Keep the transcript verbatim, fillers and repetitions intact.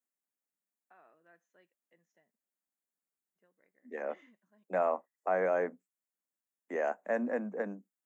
Oh, that's like instant deal breaker. Yeah. Like, no, I, I, yeah, and and and